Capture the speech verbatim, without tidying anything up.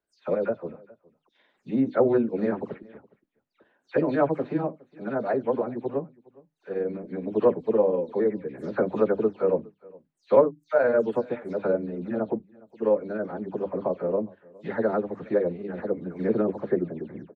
سواء ده او ده. دي اول امنيه هفكر فيها. ثاني امنيه هفكر فيها ان انا ابقى عايز برضه عندي قدره من قدرات قدره قويه جدا، يعني مثلا قدره زي قدره الطيران، سواء مسطح مثلا يجي انا قدره ان انا يبقى عندي قدره خارقه على الطيران. دي حاجه انا عايز افكر فيها، يعني يعني حاجه من الامنيات اللي انا بفكر فيها جدا جدا جدا.